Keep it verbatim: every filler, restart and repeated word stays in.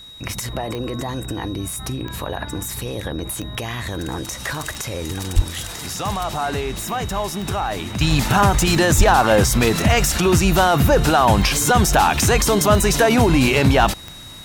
Bei den Gedanken an die stilvolle Atmosphäre mit Zigarren und Cocktail-Lounge. Sommerpalais zweitausenddrei. Die Party des Jahres mit exklusiver V I P-Lounge. Samstag, sechsundzwanzigster Juli im Jahr.